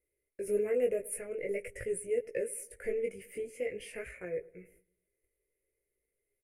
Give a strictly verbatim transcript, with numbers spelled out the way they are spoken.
Solange der Zaun elektrisiert ist, können wir die Viecher in Schach halten.